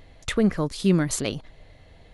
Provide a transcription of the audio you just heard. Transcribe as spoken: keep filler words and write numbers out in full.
twinkled humorously.